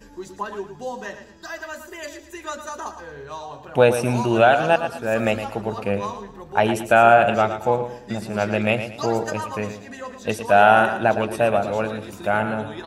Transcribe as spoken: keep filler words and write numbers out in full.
Pues sin dudarla la Ciudad de México, porque ahí está el Banco Nacional de México, este, está la Bolsa de Valores mexicana,